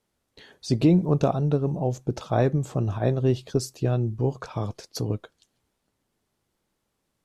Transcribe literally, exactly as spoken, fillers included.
Sie ging unter anderem auf Betreiben von Heinrich Christian Burckhardt zurück.